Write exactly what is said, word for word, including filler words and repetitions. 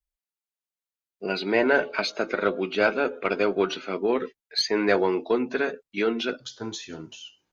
L'esmena ha estat rebutjada per deu vots a favor, cent deu en contra i onze abstencions.